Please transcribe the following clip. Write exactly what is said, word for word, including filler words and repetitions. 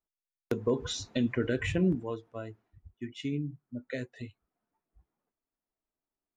The book's introduction was by Eugene McCarthy.